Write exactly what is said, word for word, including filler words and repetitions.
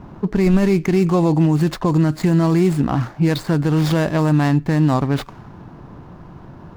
su primjeri Griegovog muzičkog nacionalizma jer sadrže elemente norveškog